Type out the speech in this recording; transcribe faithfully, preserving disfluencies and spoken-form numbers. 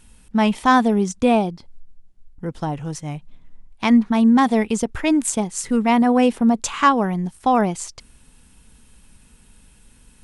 "My father is dead," replied José, "and my mother is a princess who ran away from a tower in the forest."